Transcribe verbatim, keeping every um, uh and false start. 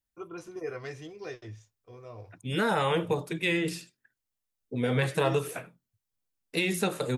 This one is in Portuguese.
brasileira, mas em inglês, ou não? Não, em português. O meu mestrado. Português. Isso, eu fa-